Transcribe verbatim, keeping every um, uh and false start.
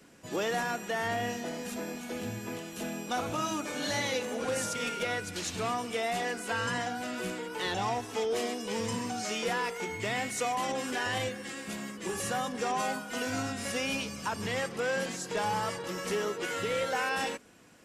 Without that, my bootleg whiskey gets me strong as I'm an awful woozy. I could dance all night with some gone floozy. I'd never stop until the daylight.